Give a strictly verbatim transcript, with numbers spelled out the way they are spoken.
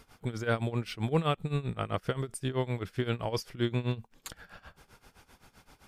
sehr harmonische Monaten in einer Fernbeziehung mit vielen Ausflügen.